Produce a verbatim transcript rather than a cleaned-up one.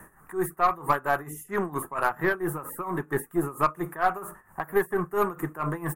que o Estado vai dar estímulos para a realização de pesquisas aplicadas, acrescentando que também